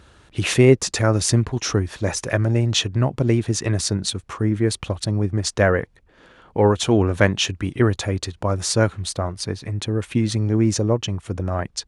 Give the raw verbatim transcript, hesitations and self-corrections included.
He feared to tell the simple truth lest Emmeline should not believe his innocence of previous plotting with Miss Derrick, or at all events should be irritated by the circumstances into refusing Louise a lodging for the night,